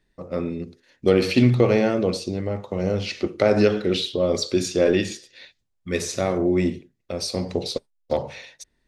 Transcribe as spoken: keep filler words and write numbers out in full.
Euh, dans les films coréens, dans le cinéma coréen, je peux pas dire que je sois un spécialiste, mais ça, oui, à cent pour cent.